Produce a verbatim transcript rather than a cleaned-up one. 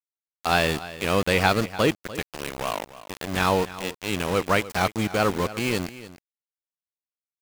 Uh, you know, they haven't played particularly well. And now, you know, at right tackle, you've got a rookie, and